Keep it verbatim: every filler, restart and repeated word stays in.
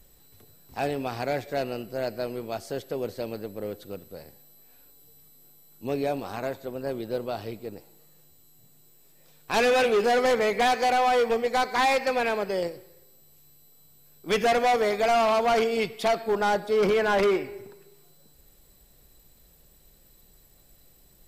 आणि महाराष्ट्रानंतर आता मी बासष्ट वर्षामध्ये प्रवेश करतोय. मग या महाराष्ट्रामध्ये विदर्भ आहे की नाही? आणि वर विदर्भ वेगळा करावा ही भूमिका काय येते मनामध्ये? विदर्भ वेगळा व्हावा ही इच्छा कुणाचीही नाही.